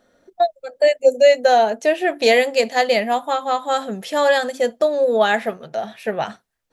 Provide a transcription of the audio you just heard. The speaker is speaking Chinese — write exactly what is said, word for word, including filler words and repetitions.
对的，对的，就是别人给他脸上画画画很漂亮那些动物啊什么的，是吧？